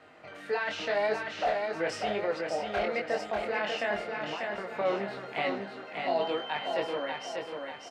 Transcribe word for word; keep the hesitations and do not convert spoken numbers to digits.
flashes, receivers, emitters for flashes, microphones, and other accessories.